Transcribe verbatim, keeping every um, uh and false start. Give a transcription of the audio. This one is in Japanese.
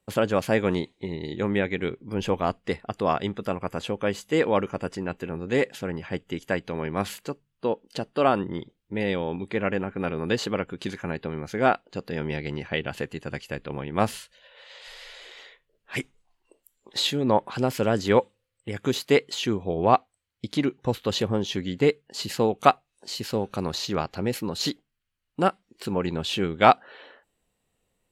それじゃあ最後に、えー、読み上げる文章があって、あとはインプッターの方紹介して終わる形になっているので、それに入っていきたいと思います。ちょっとチャット欄に目を向けられなくなるのでしばらく気づかないと思いますが、ちょっと読み上げに入らせていただきたいと思います。はい。週の話すラジオ、略して週報は、生きるポスト資本主義で思想家、思想家の死は試すの死なつもりの週が、